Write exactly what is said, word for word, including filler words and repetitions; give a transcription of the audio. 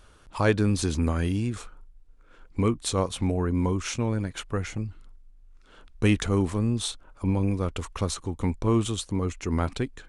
Haydn's is naive. Mozart's more emotional in expression. Beethoven's, among that of classical composers, the most dramatic.